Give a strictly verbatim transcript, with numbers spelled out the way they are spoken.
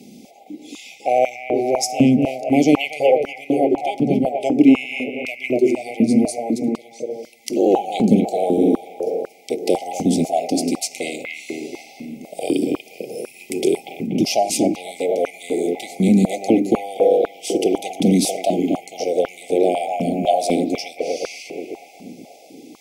A vlastne máš aj nejakého obľúbeného, kto je podľa mňa dobrý dubbingový herec na Slovensku? No, niekoľko. Peter Rufus je fantastický. Dušan Sub je výborný. Tých mien je niekoľko. Sú to ľudia, ktorí sú tam akože veľmi veľa naozaj akože